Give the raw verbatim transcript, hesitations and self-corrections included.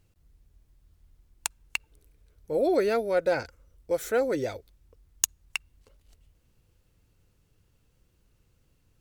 Wɔwɔ yawoɔ da a wɔfrɛ wo yaw.